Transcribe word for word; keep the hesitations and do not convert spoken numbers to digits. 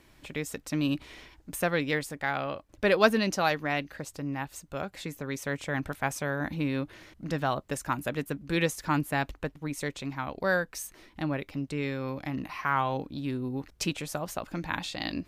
introduced it to me several years ago. But it wasn't until I read Kristin Neff's book. She's the researcher and professor who developed this concept. It's a Buddhist concept, but researching how it works and what it can do and how you teach yourself self-compassion